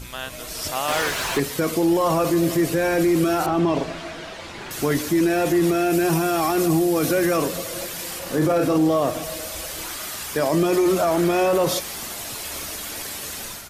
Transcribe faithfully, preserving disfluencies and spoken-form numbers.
Man's heart. اتقوا الله بامتثال ما أمر واجتناب ما نهى عنه وزجر. عباد الله، اعملوا الأعمال